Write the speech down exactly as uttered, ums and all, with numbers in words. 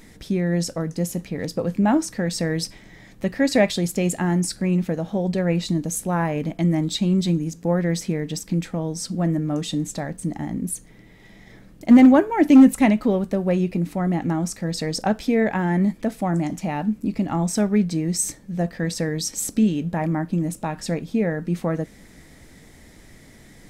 appears or disappears. But with mouse cursors, the cursor actually stays on screen for the whole duration of the slide, and then changing these borders here just controls when the motion starts and ends. And then one more thing that's kind of cool with the way you can format mouse cursors, up here on the Format tab, you can also reduce the cursor's speed by marking this box right here before the